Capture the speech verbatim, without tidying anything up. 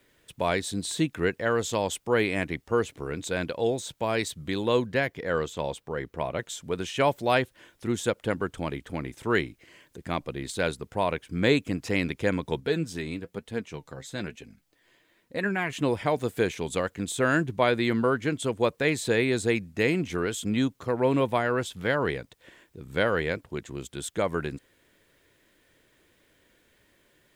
Spice and Secret aerosol spray antiperspirants and Old Spice Below Deck aerosol spray products with a shelf life through September twenty twenty-three. The company says the products may contain the chemical benzene, a potential carcinogen. International health officials are concerned by the emergence of what they say is a dangerous new coronavirus variant. The variant, which was discovered in